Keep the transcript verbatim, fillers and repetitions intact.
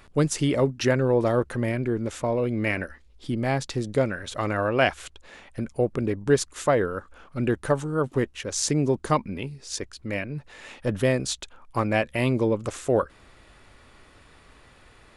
Once he outgeneraled our commander in the following manner. He massed his gunners on our left and opened a brisk fire, under cover of which a single company, six men, advanced on that angle of the fort.